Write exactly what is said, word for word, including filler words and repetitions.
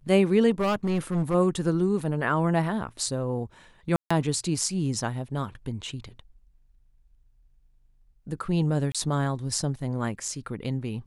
They really brought me from Vaux to the Louvre in an hour and a half, so Your Majesty sees I have not been cheated." The Queen Mother smiled with something like secret envy.